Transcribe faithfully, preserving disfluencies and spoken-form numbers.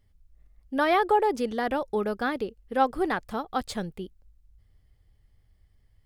ନୟାଗଡ଼଼ ଜିଲ୍ଲାର ଓଡ଼ଗାଁରେ ରଘୁନାଥ ଅଛନ୍ତି ।